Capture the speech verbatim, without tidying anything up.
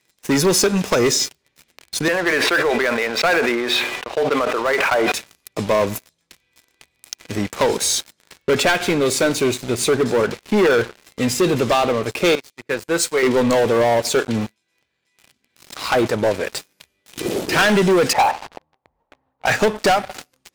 So these will sit in place. So the integrated circuit will be on the inside of these to hold them at the right height above the posts. We're attaching those sensors to the circuit board here instead of the bottom of the case, because this way we'll know they're all a certain height above it. Time to do a test. I hooked up